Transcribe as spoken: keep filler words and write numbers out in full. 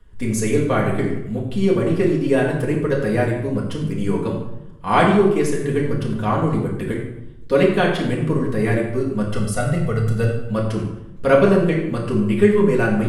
தின் செயல்பாடுகள் முக்கிய வணிக ரீதியான திரைப்பட தயாரிப்பு மற்றும் விநியோகம், ஆடியோ கேசட்டுகள் மற்றும் காணொளி வெட்டுகள், தொலைக்காட்சி மென்பொருள் தயாரிப்பு மற்றும் சந்தைப்படுத்துதல் மற்றும் பிரபலங்கள் மற்றும் நிகழ்வு மேலாண்மை